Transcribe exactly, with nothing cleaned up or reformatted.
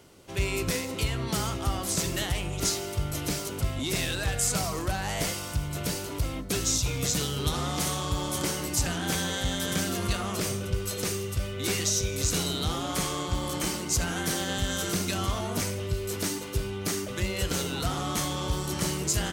Baby, in my arms tonight. Yeah, that's alright. But she's a long time gone. Yeah, she's a long time gone. Been a long time.